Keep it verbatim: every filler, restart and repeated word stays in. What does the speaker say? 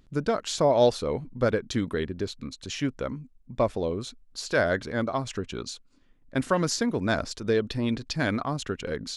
The Dutch saw also, but at too great a distance to shoot them, buffaloes, stags, and ostriches, and from a single nest they obtained ten ostrich eggs.